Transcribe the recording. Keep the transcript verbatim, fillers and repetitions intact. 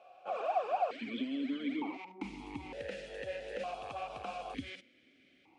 It was all very good.